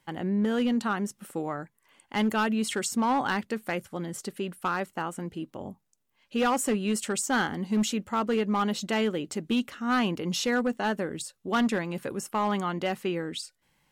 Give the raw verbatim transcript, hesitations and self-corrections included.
a million times before, and God used her small act of faithfulness to feed five thousand people. He also used her son, whom she'd probably admonished daily, to be kind and share with others, wondering if it was falling on deaf ears.